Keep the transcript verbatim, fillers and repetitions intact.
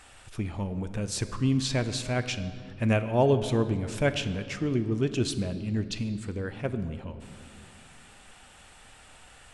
Flee home with that supreme satisfaction and that all-absorbing affection that truly religious men entertain for their heavenly home.